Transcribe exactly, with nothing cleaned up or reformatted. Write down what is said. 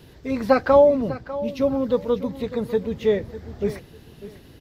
Exact ca omul. Nici omul nu dă producție când se duce